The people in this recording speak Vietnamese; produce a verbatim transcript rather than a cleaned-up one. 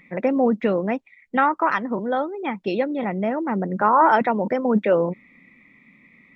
là cái môi trường ấy nó có ảnh hưởng lớn á nha. Kiểu giống như là nếu mà mình có ở trong một cái môi trường